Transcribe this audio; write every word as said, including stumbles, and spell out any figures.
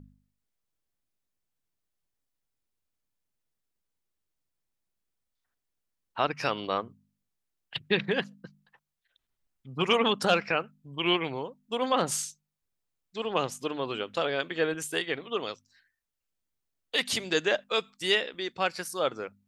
Tarkan'dan durur mu Tarkan? Durur mu? Durmaz. Durmaz. Durmaz hocam. Tarkan bir kere listeye gelir mi? Durmaz. Ekim'de de Öp diye bir parçası vardı.